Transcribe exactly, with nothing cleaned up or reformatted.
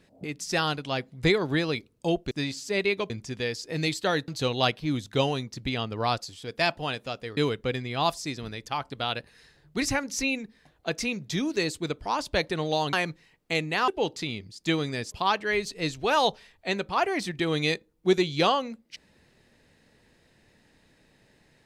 it sounded like they were really open to San Diego into this, and they started so like he was going to be on the roster. So at that point, I thought they would do it. But in the offseason, when they talked about it, we just haven't seen a team do this with a prospect in a long time. And now multiple teams doing this, Padres as well, and the Padres are doing it with a young